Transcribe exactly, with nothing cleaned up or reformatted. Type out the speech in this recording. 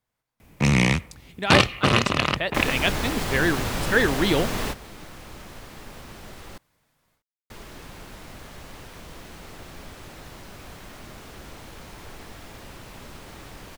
You know, I, I mentioned that pet thing. That thing is very, it's very real.